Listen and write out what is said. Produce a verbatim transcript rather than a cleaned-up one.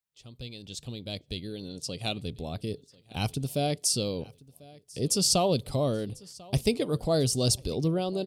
jumping and just coming back bigger, and then it's like, how do they block it after the fact? So it's a solid card. I think it requires less build around than